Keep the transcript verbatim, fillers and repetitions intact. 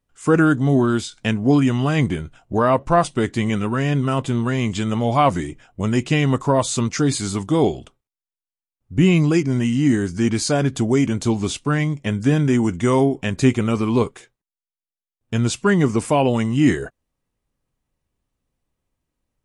Frederick Moores and William Langdon were out prospecting in the Rand Mountain Range in the Mojave when they came across some traces of gold. Being late in the year, they decided to wait until the spring and then they would go and take another look. In the spring of the following year,